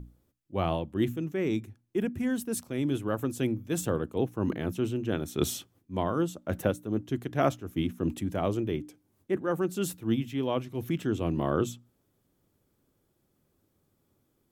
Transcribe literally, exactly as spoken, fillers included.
While brief and vague, it appears this claim is referencing this article from Answers in Genesis, Mars, A Testament to Catastrophe from two thousand eight. It references three geological features on Mars: